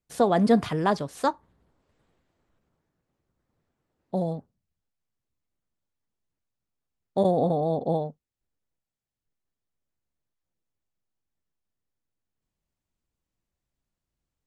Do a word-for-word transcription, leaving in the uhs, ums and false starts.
완전 달라졌어? 어, 어, 어, 어, 어.